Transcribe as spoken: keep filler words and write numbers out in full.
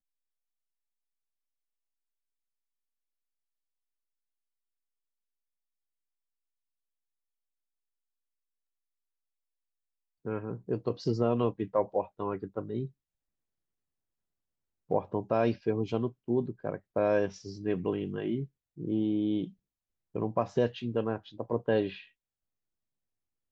Aham. Eu tô precisando pintar o portão aqui também. O portão tá enferrujando tudo, cara, que tá essas neblinas aí. E eu não passei a tinta, né? A tinta protege.